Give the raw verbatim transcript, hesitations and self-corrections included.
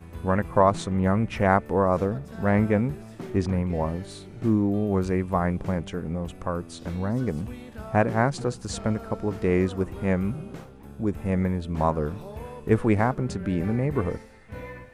run across some young chap or other, Rangan, his name was, who was a vine planter in those parts, and Rangan had asked us to spend a couple of days with him, with him and his mother, if we happened to be in the neighborhood.